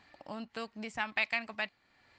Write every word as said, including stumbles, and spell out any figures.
untuk disampaikan kepada